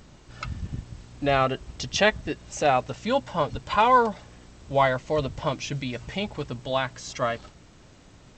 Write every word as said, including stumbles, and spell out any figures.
Now to, to check this out, the fuel pump, the power wire for the pump should be a pink with a black stripe